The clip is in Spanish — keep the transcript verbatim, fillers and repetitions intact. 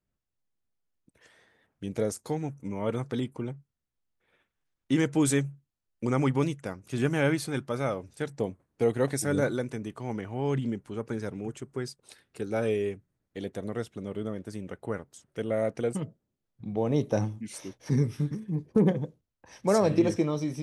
Mientras como, me voy a ver una película. Y me puse una muy bonita, que yo ya me había visto en el pasado, ¿cierto? Pero creo que esta la, Ya. la entendí como mejor y me puso a pensar mucho, pues, que es la de El eterno resplandor de una mente sin recuerdos. ¿Te la, te la has Hmm, Bonita. visto? Bueno, mentiras Sí. que no, sí, sí,